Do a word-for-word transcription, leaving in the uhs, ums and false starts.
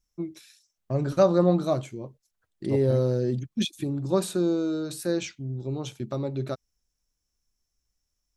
un gras vraiment gras, tu vois. Et, Ok. euh, et du coup, j'ai fait une grosse euh, sèche où vraiment j'ai fait pas mal de cardio.